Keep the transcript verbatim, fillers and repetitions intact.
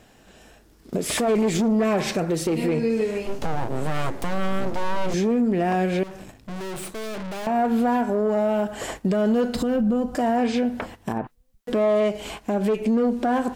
Ça et les jumelages quand c'est fait. Oui, oui, oui. Pour vingt ans de jumelage, le frère bavarois dans notre bocage, à paix avec nos partenaires.